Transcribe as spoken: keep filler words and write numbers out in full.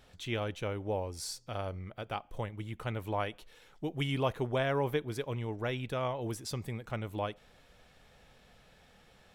G I. Joe was um, at that point? Were you kind of like, were you like aware of it? Was it on your radar, or was it something that kind of like